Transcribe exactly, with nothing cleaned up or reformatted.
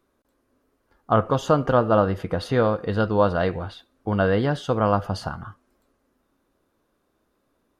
El cos central de l'edificació és a dues aigües, una d'elles sobre la façana.